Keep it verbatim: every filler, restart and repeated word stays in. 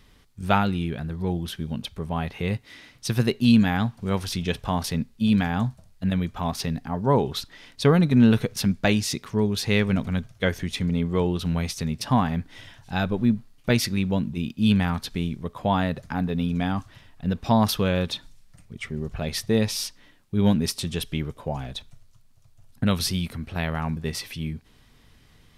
value and the rules we want to provide here. So for the email, we obviously just pass in email and then we pass in our rules. So we're only going to look at some basic rules here. We're not going to go through too many rules and waste any time, uh, but we basically want the email to be required and an email, and the password, which we replace this, we want this to just be required. And obviously you can play around with this if you